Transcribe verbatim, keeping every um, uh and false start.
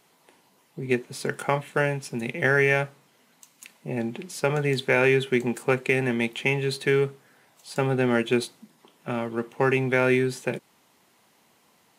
We get the circumference and the area, and some of these values we can click in and make changes to. Some of them are just uh, reporting values that